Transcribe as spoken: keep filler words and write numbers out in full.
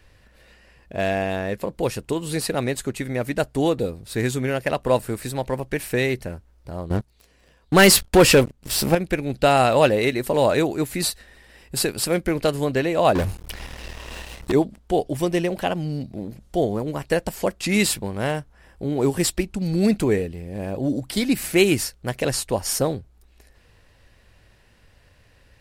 É, ele falou, poxa, todos os ensinamentos que eu tive minha vida toda, você resumiu naquela prova, eu fiz uma prova perfeita, tal, né? Mas, poxa, você vai me perguntar, olha, ele falou, ó, eu, eu fiz, você, você vai me perguntar do Vanderlei, olha, eu, pô, o Vanderlei é um cara, pô, é um atleta fortíssimo, né? Um, eu respeito muito ele, é, o, o que ele fez naquela situação,